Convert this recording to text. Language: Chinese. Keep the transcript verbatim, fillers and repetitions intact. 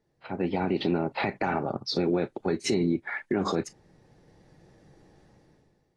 他的压力真的太大了，所以我也不会建议任何